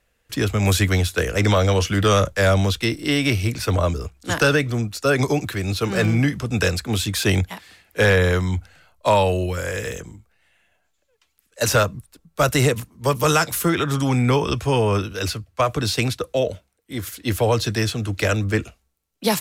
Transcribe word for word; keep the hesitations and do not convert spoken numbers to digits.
med musik hver eneste dag. Rigtig mange af vores lyttere er måske ikke helt så meget med. Det er stadigvæk, stadigvæk en ung kvinde, som mm. er ny på den danske musikscene. Ja. Øhm, og øh, altså, bare det her, hvor, hvor langt føler du, du er nået på, altså bare på det seneste år, i, i forhold til det, som du gerne vil? Jeg